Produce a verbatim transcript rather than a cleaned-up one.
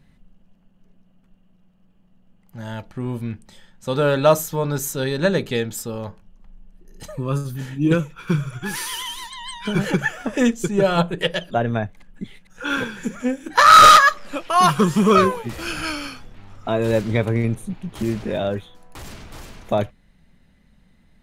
Na, proven. So, the last one is uh, Lele Games, so. Was ist mit mir? Ja, yeah. Warte mal. Oh, Alter, der hat mich einfach instant gekillt, der Arsch. Fuck.